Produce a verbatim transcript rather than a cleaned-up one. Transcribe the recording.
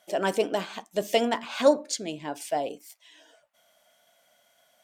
And I think the, the thing that helped me have faith